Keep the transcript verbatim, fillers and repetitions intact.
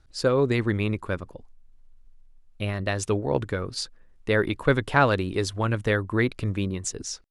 so they remain equivocal. And as the world goes, their equivocality is one of their great conveniences.